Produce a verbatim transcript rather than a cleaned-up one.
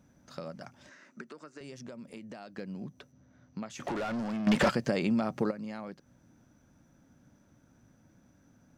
חרדה. בתוך הזה יש גם דאגנות, מה שכולנו, אם ניקח את האמא הפולניה או את